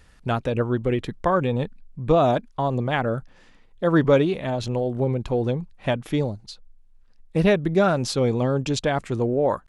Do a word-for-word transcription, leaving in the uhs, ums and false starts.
Not that everybody took part in it, but on the matter, everybody, as an old woman told him, had feelings. It had begun, so he learned, just after the war,